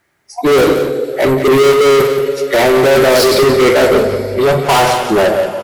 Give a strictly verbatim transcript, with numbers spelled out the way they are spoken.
scale and create a standard or data to you know, fast learn.